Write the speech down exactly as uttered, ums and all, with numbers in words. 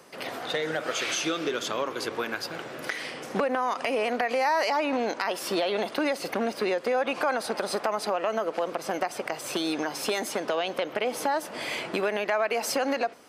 ¿Ya hay una proyección de los ahorros que se pueden hacer? Bueno, eh, en realidad hay, un, hay sí, hay un estudio, es un estudio teórico. Nosotros estamos evaluando que pueden presentarse casi unas cien, ciento veinte empresas. Y bueno, y la variación de la